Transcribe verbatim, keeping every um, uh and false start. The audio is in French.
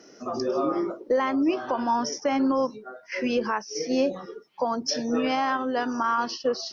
La nuit commençait, nos cuirassiers continuèrent leur marche sur